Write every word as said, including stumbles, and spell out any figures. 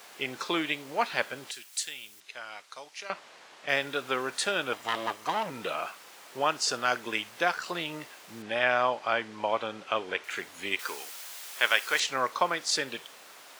including what happened to teen car culture and the return of the Lagonda, once an ugly duckling, now a modern electric vehicle. Have a question or a comment, send it